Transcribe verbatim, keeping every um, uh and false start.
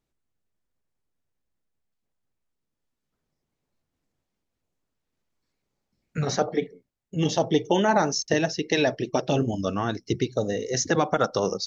Nos aplicó, nos aplicó un arancel, así que le aplicó a todo el mundo, ¿no? El típico de, este va para todos.